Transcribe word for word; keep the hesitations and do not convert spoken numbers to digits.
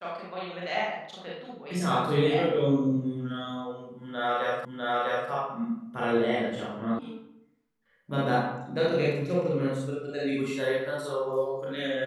Ciò che voglio vedere, ciò che tu vuoi Esatto, vedere. direi proprio una una realt una realtà, mhmm, parallela diciamo, no? Mh. Vabbè, dato che purtroppo dobbiamo superpotere di cucinare il pranzo con le